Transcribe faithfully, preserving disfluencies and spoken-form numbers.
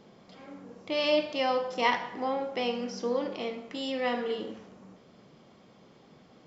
Tay Teow Kiat Wong Peng Soon and P Ramlee